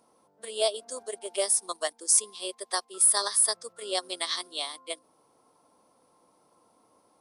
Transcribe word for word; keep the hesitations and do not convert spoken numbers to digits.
Pria itu bergegas membantu Sing He tetapi salah satu pria menahannya dan